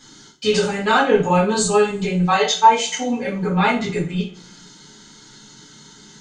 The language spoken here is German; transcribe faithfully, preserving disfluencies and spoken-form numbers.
Die drei Nadelbäume sollen den Waldreichtum im Gemeindegebiet